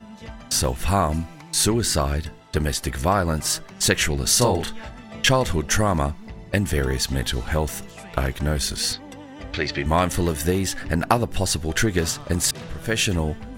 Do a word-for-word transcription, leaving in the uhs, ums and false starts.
self-harm, suicide, domestic violence, sexual assault, childhood trauma, and various mental health diagnoses. Please be mindful of these and other possible triggers and seek professional